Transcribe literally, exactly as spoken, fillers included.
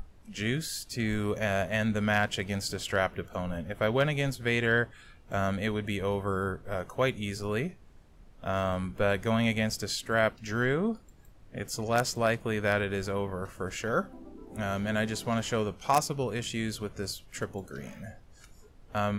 juice to uh, end the match against a strapped opponent. If I went against Vader, um, it would be over uh, quite easily. Um, but going against a strapped Drew, it's less likely that it is over for sure. Um, and I just want to show the possible issues with this triple green. Um,